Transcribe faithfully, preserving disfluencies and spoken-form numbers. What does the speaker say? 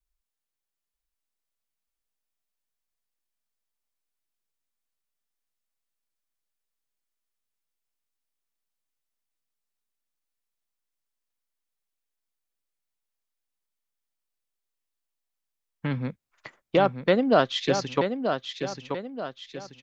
Hı hı. Hı Ya hı. benim de Ya açıkçası çok benim de açıkçası çok benim de açıkçası